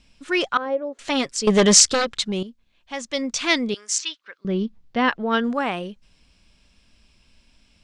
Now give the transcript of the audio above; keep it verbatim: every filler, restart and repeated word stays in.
Every idle fancy that escaped me has been tending secretly that one way.